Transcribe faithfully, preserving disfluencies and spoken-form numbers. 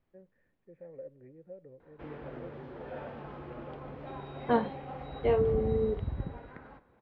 Chứ sao lại em nghĩ như thế được? Em... À, em